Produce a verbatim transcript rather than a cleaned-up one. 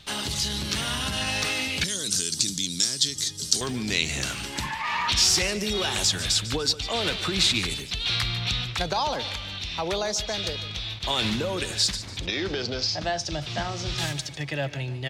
Parenthood can be magic or mayhem. Sandy Lazarus was unappreciated. A dollar. How will I spend it? Unnoticed. Do your business. I've asked him a thousand times to pick it up and he never